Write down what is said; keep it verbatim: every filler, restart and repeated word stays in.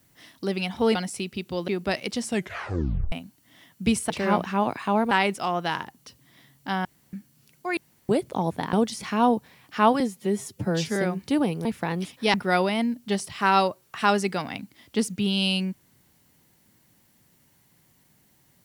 living in holy, want to see people do, but it's just like besides how how how are besides all that, um, or with all that, oh, just how how is this person true. doing, my friends? Yeah, growing. Just how how is it going? Just being.